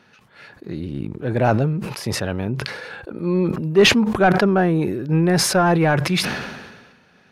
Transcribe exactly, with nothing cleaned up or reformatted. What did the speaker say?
e agrada-me, sinceramente. Deixa-me pegar também nessa área artística.